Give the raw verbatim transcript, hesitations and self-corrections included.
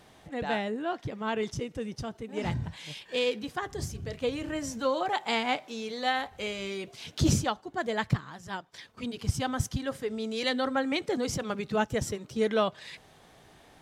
È da. bello chiamare il centodiciotto in diretta. E di fatto sì, perché il resdor è il eh, chi si occupa della casa, quindi che sia maschile o femminile. Normalmente noi siamo abituati a sentirlo